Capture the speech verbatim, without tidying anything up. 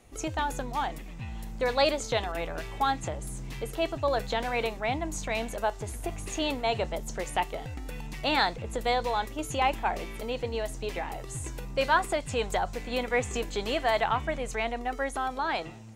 two thousand one. Their latest generator, Qantas, is capable of generating random streams of up to sixteen megabits per second. And it's available on P C I cards and even U S B drives. They've also teamed up with the University of Geneva to offer these random numbers online.